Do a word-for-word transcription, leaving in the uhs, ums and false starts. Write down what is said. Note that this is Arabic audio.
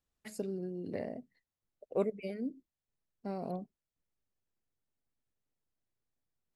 نفس القرب يعني. اه اه.